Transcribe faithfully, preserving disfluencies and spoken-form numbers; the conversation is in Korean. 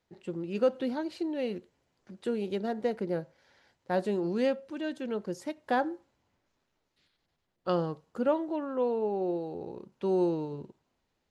좀 이것도 향신료의 일종이긴 한데 그냥 나중에 우에 뿌려주는 그 색감? 어, 그런 걸로 또